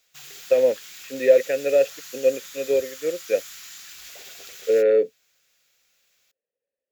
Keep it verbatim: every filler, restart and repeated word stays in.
Tamam. Şimdi yelkenleri açtık. Bunların üstüne doğru gidiyoruz ya. Ee,